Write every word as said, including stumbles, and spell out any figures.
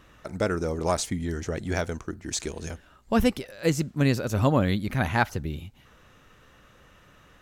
gotten better though over the last few years, right? You have improved your skills, yeah. Well, I think as when you're as a homeowner, you kind of have to be.